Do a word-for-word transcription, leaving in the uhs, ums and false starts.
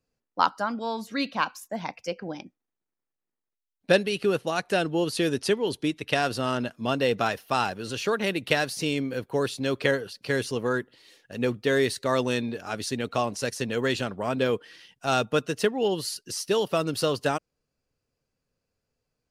Locked On Wolves recaps the hectic win. Ben Beecken with Locked On Wolves here. The Timberwolves beat the Cavs on Monday by five. It was a shorthanded Cavs team. Of course, no Caris, Caris LeVert, uh, no Darius Garland, obviously no Colin Sexton, no Rajon Rondo. Uh, but the Timberwolves still found themselves down